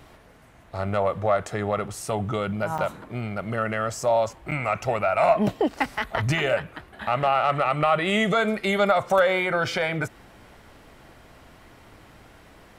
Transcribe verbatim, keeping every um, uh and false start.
I know it, boy. I tell you what, it was so good, and that's oh. that mm, that marinara sauce. Mm, I tore that up. I did. I'm not. I'm, I'm not even even afraid or ashamed to.